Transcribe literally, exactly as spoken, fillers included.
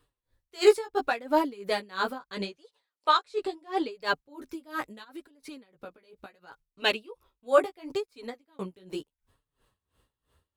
తెరచాప పడవ లేదా నావ అనేది పాక్షికంగా లేదా పూర్తిగా నావికులచే నడపబడే పడవ మరియు ఓడ కంటే చిన్నదిగా ఉంటుంది.